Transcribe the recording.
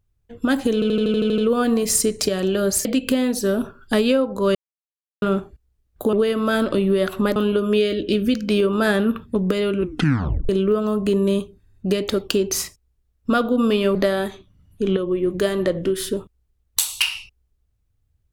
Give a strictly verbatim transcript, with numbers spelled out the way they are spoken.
ma kilwongo ni Cynthia Loss, Eddy Kenzo aye ogoyo kun wer man oywek madwong lumyel i vidio man obedo lutino kilwongogi ni Ghetto Kids ma gumiyo da i lobo Uganda ducu.